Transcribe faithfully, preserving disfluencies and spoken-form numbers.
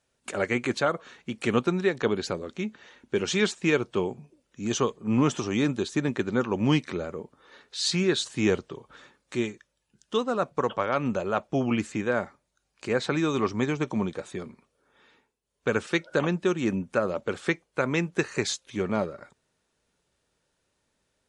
a la que hay que echar y que no tendrían que haber estado aquí. Pero sí es cierto, y eso nuestros oyentes tienen que tenerlo muy claro, sí es cierto que toda la propaganda, la publicidad que ha salido de los medios de comunicación, perfectamente orientada, perfectamente gestionada,